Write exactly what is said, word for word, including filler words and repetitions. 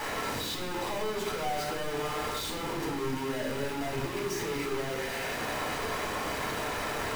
So Carlos Carrasco spoke with the media, and my biggest takeaway